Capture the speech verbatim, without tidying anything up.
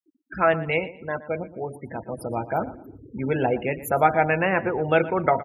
खान ने, मैं आपको ना पोस्ट दिखाता हूँ सबा का, यू विल लाइक इट। सबा खान ने ना यहाँ पे उमर को डॉक्टर